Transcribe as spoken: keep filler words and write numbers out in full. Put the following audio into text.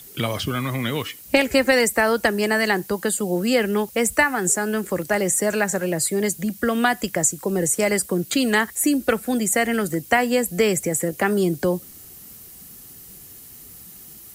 La basura no es un negocio. El jefe de Estado también adelantó que su gobierno está avanzando en fortalecer las relaciones diplomáticas y comerciales con China sin profundizar en los detalles de este acercamiento.